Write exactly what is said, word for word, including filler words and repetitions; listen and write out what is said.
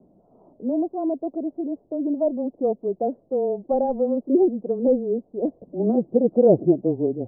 Ну, мы с мамой только решили, что январь был теплый, так что пора было установить равновесие. У нас прекрасная погода.